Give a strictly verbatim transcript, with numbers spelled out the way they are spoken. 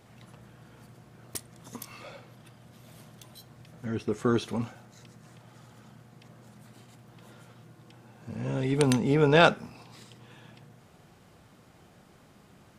There's the first one. Yeah, even even that